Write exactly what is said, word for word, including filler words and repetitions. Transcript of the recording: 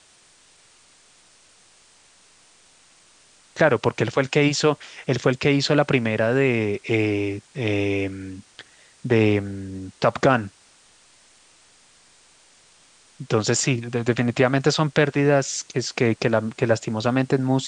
Claro, porque él fue el que hizo, él fue el que hizo la primera de, eh, em, de mm, Top Gun. Entonces sí, de- definitivamente son pérdidas que, es que, que la- que lastimosamente en música